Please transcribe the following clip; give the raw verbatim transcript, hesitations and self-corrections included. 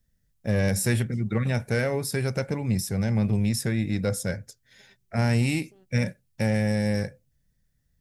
É, seja pelo drone até, ou seja até pelo míssil, né? Manda um míssil e, e dá certo. Aí, Sim. é, é,